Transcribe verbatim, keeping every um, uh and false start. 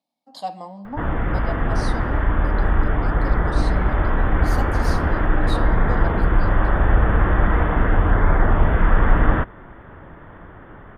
Notre amendement, Madame Massonneau, est donc en quelque sorte satisfait par ce nouvel article.